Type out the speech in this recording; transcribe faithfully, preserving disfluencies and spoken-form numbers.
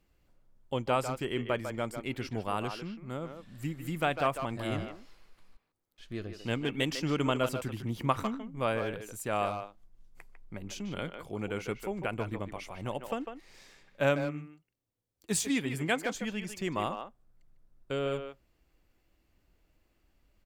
Und da und sind wir eben bei diesem ganzen ethisch-moralischen. Ne? Wie, wie weit darf man gehen? Ja. Schwierig. Ne? Mit Menschen würde man das natürlich nicht machen, weil es ist ja Menschen, ne? Krone der Schöpfung, dann doch lieber ein paar Schweine opfern. Ähm, ist schwierig, ist ein ganz, ganz schwieriges Thema. Äh,